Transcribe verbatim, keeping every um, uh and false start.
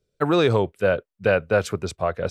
I really hope that that that's what this podcast